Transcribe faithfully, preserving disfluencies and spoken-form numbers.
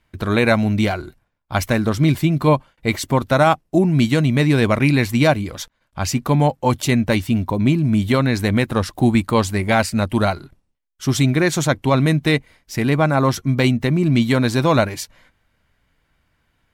petrolera mundial. Hasta el dos mil cinco exportará un millón y medio de barriles diarios, así como ochenta y cinco mil millones de metros cúbicos de gas natural. Sus ingresos actualmente se elevan a los veinte mil millones de dólares,